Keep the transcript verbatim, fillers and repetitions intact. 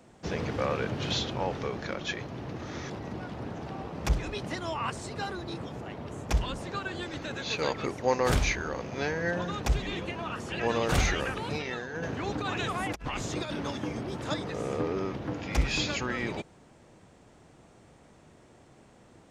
think about it, just all Bokachi. So I'll put one archer on there, one archer on here. Uh, these three